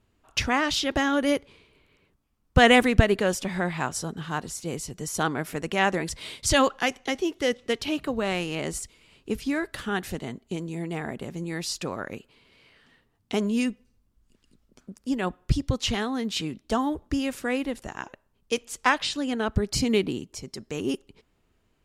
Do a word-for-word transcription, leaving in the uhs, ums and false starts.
trash about it. But everybody goes to her house on the hottest days of the summer for the gatherings. So I, I think that the takeaway is, if you're confident in your narrative, in your story, and you, you know, people challenge you, don't be afraid of that. It's actually an opportunity to debate,